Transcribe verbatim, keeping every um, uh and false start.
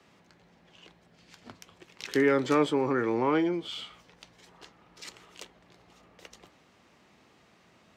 Kerryon Johnson, one hundred Lions.